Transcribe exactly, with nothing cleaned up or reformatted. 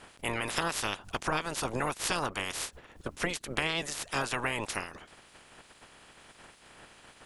In Minthassa, a province of North Celebes, the priest bathes as a rain charm.